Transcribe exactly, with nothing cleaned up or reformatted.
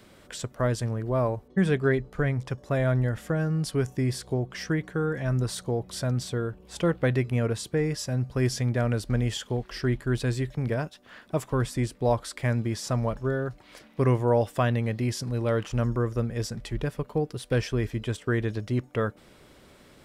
surprisingly well. Here's a great prank to play on your friends with the Skulk Shrieker and the Skulk Sensor. Start by digging out a space and placing down as many Skulk Shriekers as you can get. Of course, these blocks can be somewhat rare, but overall finding a decently large number of them isn't too difficult, especially if you just raided a deep dark.